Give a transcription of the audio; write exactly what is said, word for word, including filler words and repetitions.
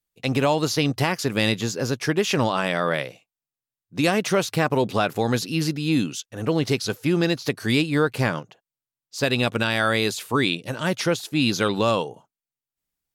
and get all the same tax advantages as a traditional I R A. The iTrust Capital platform is easy to use, and it only takes a few minutes to create your account. Setting up an I R A is free, and iTrust fees are low.